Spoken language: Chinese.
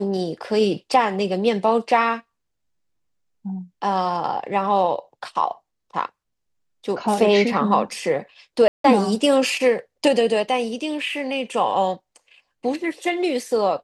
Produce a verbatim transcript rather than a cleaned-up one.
你可以蘸那个面包渣，嗯，呃，然后烤它，就烤着非常吃是吗？好吃。对，但一吗？定是，对对对，但一定是那种不是深绿色